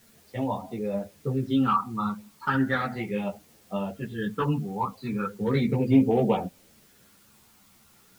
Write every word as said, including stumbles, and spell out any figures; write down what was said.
前往这个东京啊，那么参加这个呃，这是东博这个国立东京博物馆